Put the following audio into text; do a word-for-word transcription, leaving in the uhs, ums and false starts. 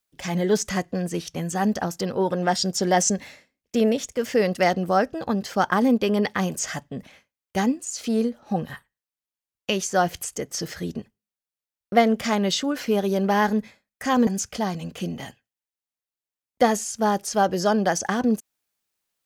keine Lust hatten, sich den Sand aus den Ohren waschen zu lassen, die nicht geföhnt werden wollten und vor allen Dingen eins hatten: ganz viel Hunger. Ich seufzte zufrieden. Wenn keine Schulferien waren, kamen es kleinen Kindern. Das war zwar besonders abends,